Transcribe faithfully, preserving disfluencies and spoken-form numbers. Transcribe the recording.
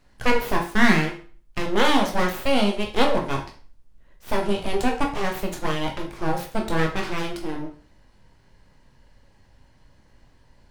Come so far, I may as well see the end of it. So he entered the passageway and closed the door behind him.